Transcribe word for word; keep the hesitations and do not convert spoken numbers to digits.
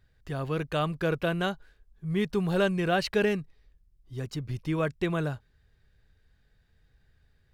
त्यावर काम करताना मी तुम्हाला निराश करेन याची भीती वाटते मला.